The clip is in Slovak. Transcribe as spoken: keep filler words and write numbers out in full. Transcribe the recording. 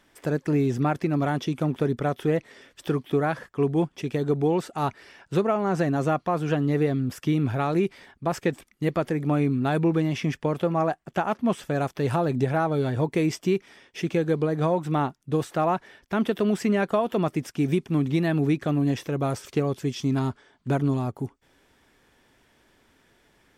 stretli s Martinom Rančíkom, ktorý pracuje v štruktúrach klubu Chicago Bulls a zobral nás aj na zápas, už ani neviem s kým hrali. Basket nepatrí k mojim najobľúbenejším športom, ale tá atmosféra v tej hale, kde hrávajú aj hokejisti, Chicago Blackhawks ma dostala. Tam ťa to musí nejako automaticky vypnúť k inému výkonu, než treba v telocvični na Bernoláku.